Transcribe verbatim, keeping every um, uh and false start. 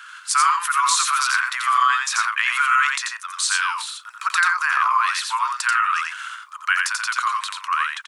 Some philosophers and divines have overrated themselves and put out their eyes voluntarily, the better to contemplate.